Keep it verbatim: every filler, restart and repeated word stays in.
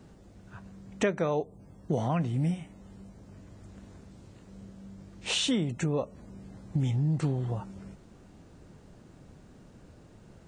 这个网里面系着明珠啊，